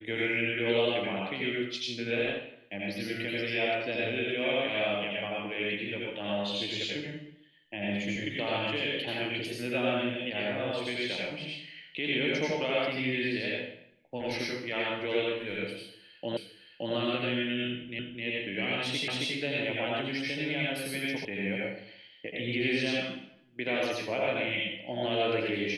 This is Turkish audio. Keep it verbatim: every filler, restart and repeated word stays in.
görünürlüğü olan bir marka. Yurt içinde de yani bizim ülkemize ziyaretlerinde de diyorlar ki ya ben buraya gidip de buradan alışveriş yapayım. Yani çünkü daha önce kendi ülkesinde de aynı yerden alışveriş yapmış. Geliyor çok rahat İngilizce konuşup yardımcı olabiliyoruz. Onlardan da memnuniyet duyuyor. Aynı şekilde yabancı müşterinin gelmesi beni çok deriyor. İngilizcem birazcık var, hani onlarla da gelişiyor.